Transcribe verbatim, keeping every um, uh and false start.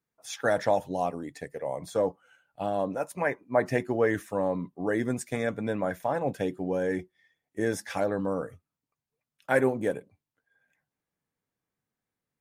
scratch off lottery ticket on. So um, that's my my takeaway from Ravens camp. And then my final takeaway is Kyler Murray. I don't get it.